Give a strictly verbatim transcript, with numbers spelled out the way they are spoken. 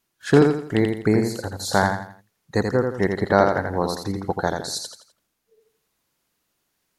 Shilp played bass and sang, Debler played guitar and was lead vocalist.